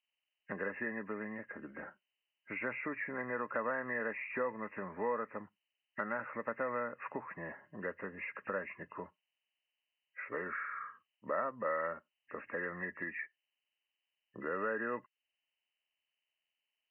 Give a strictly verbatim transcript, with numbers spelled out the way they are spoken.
Графине было некогда. С засученными рукавами и расстегнутым воротом она хлопотала в кухне, готовясь к празднику. — Слышь, баба, — повторил Митрич, — говорю,